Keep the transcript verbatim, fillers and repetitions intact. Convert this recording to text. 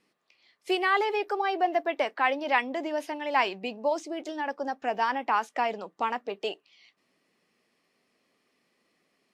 Finale വീക്കുമായി ബന്ധപ്പെട്ട് കഴിഞ്ഞ രണ്ട് ദിവസങ്ങളിലായി ബിഗ് ബോസ് വീട്ടിൽ നടക്കുന്ന പ്രധാന ടാസ്ക് ആയിരുന്നു പണപ്പെട്ടി.